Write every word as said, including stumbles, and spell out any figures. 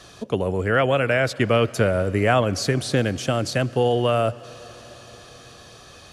Local level here. I wanted to ask you about uh, the Alan Simpson and Sean Semple uh,